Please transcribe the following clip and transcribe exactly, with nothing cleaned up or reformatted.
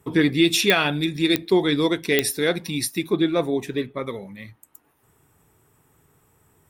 per dieci anni il direttore d'orchestra e artistico della Voce del Padrone.